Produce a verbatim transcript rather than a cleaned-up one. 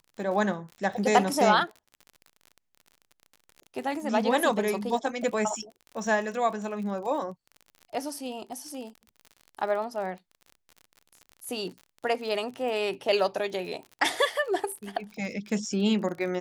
Pero bueno, la gente, ¿Qué tal no que sé. se va? ¿Qué tal que se va? Y Yo bueno, casi pero pensó que vos ya también te podés ir. O sea, el otro va a pensar lo mismo de vos. Eso sí, eso sí. A ver, vamos a ver. Sí, prefieren que, que el otro llegue. Más Sí, tarde. es que, es que sí, porque me,